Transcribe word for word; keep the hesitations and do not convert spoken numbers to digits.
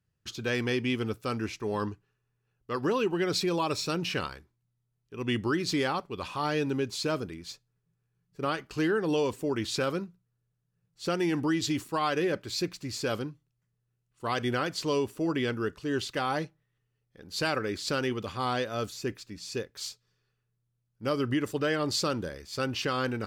today, maybe even a thunderstorm. But really, we're going to see a lot of sunshine. It'll be breezy out with a high in the mid seventies. Tonight, clear and a low of forty-seven. Sunny and breezy Friday up to sixty-seven. Friday night, low forty under a clear sky. And Saturday, sunny with a high of sixty-six. Another beautiful day on Sunday. Sunshine and a